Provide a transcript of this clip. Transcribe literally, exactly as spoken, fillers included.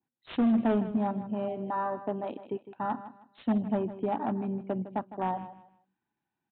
Sunghlei hniang he nau ka neih tikah sunghlei tiah a min kan sak lai.